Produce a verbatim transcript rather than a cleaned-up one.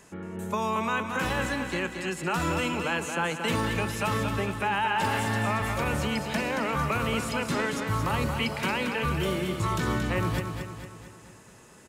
For my present gift is nothing less. I think of something fast. A fuzzy pair of bunny slippers might be kind of neat. And